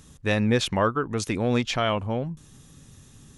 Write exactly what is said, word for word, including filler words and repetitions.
Then Miss Margaret was the only child home?